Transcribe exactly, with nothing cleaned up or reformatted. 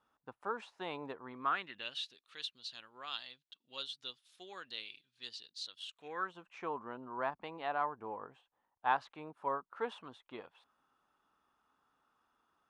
The first thing that reminded us that Christmas had arrived was the four-day visits of scores of children rapping at our doors, asking for Christmas gifts.